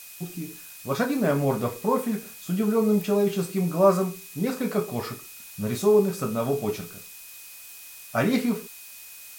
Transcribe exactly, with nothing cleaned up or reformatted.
Лошадиная морда в профиль с удивленным человеческим глазом, несколько кошек, нарисованных с одного почерка. Арефьев